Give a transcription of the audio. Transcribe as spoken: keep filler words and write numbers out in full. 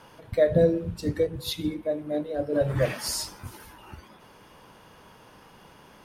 Cattle, chickens, sheep and many other animals.